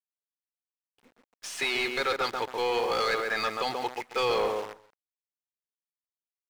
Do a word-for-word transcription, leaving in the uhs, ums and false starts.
Sí, pero tampoco, a ver, te noto un poquito